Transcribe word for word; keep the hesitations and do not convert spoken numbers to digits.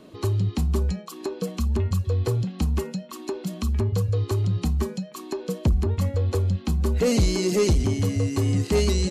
Hey, hey, hey,